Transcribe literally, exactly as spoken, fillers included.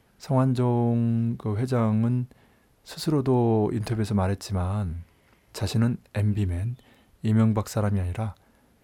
성완종 그 회장은 스스로도 인터뷰에서 말했지만 자신은 엠비맨, 이명박 사람이 아니라